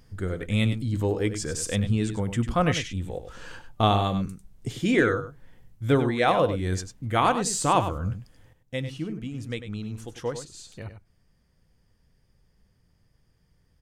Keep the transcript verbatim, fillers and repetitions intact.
good and evil exists, and he is going to punish evil. Um, here, the reality is God is sovereign, and human beings make meaningful choices. Yeah.